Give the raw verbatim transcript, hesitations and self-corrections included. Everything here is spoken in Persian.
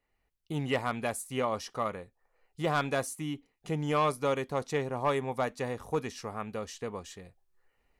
این یه همدستی آشکاره، یه همدستی که نیاز داره تا چهره‌های موجه خودش رو هم داشته باشه.